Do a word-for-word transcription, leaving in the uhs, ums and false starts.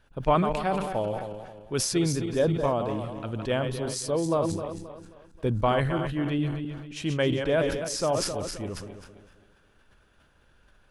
Upon the catafalque was seen the dead body of a damsel so lovely that by her beauty she made death itself look beautiful.